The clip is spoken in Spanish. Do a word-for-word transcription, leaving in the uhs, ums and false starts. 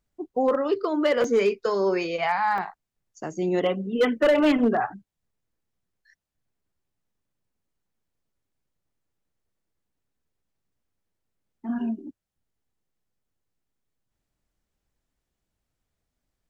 Curro y con velocidad y todo, vea. Esa señora es bien tremenda. Ay,